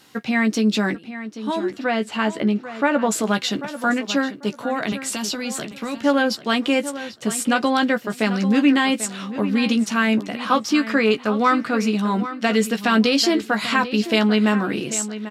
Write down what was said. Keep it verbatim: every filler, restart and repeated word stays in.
Your parenting journey. Home Threads has an incredible selection of furniture, decor, and accessories like throw pillows, blankets to snuggle under for family movie nights or reading time that helps you create the warm, cozy home that is the foundation for happy family memories.